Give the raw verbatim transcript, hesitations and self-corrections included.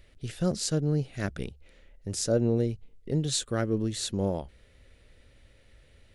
He felt suddenly happy and suddenly indescribably small.